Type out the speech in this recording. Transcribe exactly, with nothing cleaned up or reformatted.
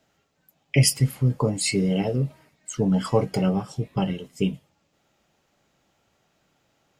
Este fue considerado su mejor trabajo para el cine.